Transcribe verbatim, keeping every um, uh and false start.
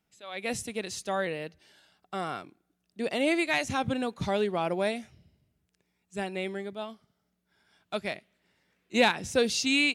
So I guess to get it started, um, do any of you guys happen to know Carly Rodaway? Does that name ring a bell? Okay. Yeah, so she